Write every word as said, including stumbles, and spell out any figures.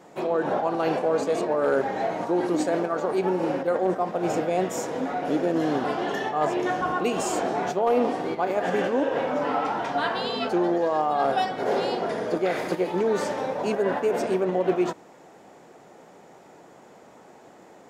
for online courses or go to seminars or even their own company's events, you can uh, please join my F B group to uh, to get to get news, even tips, even motivation.